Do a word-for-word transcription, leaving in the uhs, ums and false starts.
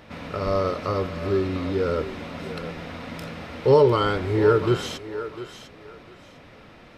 uh, of the uh, oil line here. This